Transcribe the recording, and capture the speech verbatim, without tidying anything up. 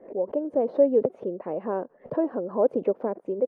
和經濟需要的前提下，推行可持續發展的